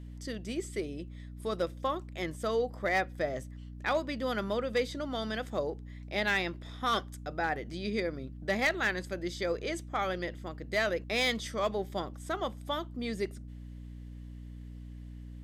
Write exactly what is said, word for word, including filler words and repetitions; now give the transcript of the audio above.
to D C for the Funk and Soul Crab Fest. I will be doing a motivational moment of hope, and I am pumped about it. Do you hear me? The headliners for this show is Parliament Funkadelic and Trouble Funk, some of funk music's